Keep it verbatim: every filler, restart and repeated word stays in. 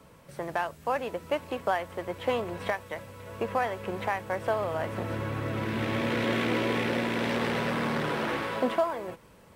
and about forty to fifty flights with a trained instructor before they can try for a solo license. Controlling the